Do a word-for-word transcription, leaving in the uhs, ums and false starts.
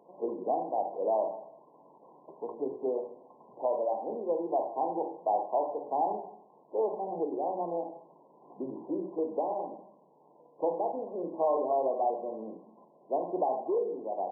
خیلی برقرار. گفتش که تا برم نمیداری و سنگ و برخواست سنگ گفت من حیرانم بیشی شدم. تو مدید این پایها را بر زمین، یعنی که بر دل میرود